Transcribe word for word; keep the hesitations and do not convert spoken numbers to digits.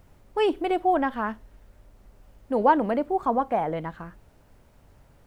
อุ้ยไม่ได้พูดนะคะหนูว่าหนูไม่ได้พูดคำว่าแก่เลยนะคะ